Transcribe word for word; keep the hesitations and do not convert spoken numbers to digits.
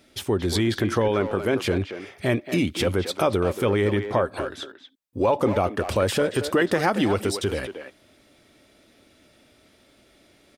for Disease Control and Prevention and each of its other affiliated partners. Welcome, Doctor Plesha. It's great to have you with us today.